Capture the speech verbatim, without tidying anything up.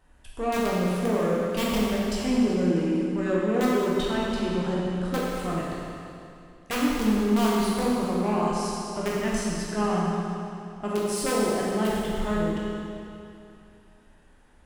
Problem four, getting rectangularly where a railroad timetable had been clipped from it. Everything we knew spoke of a loss, of an essence gone, of its soul and life departed.